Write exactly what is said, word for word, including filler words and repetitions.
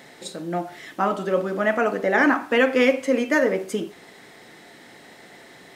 Eso no, vamos, tú te lo puedes poner para lo que te la gana, pero que es telita de vestir.